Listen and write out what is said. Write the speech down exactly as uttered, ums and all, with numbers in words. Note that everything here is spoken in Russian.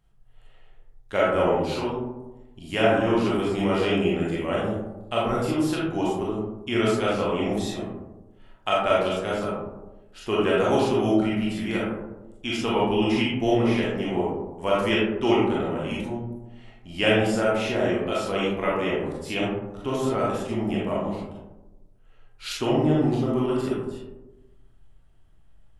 Когда он ушел, я, лежа в изнеможении на диване, обратился к Господу и рассказал Ему все, а также сказал, что для того, чтобы укрепить веру и чтобы получить помощь от Него в ответ только на молитву, я не сообщаю о своих проблемах тем, кто с радостью мне поможет. Что мне нужно было делать?